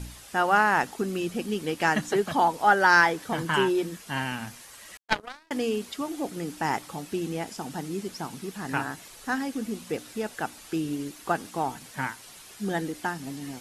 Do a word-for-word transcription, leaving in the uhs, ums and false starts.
แต่ว่าคุณมีเทคนิคในการซื้อของออนไลน์ของจีนแต่ว่าในช่วงหกหนึ่งแปดของปีนี้สองพันยี่สิบสองที่ผ่านมาถ้าให้คุณทินเปรียบเทียบกับปีก่อนๆเหมือนหรือต่างกันยังไง